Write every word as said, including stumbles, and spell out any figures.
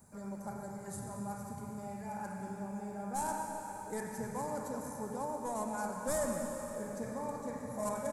مکرم اسلام وقتی که میگه از دنیا میرود ارتباط خدا با مردم، ارتباط خالق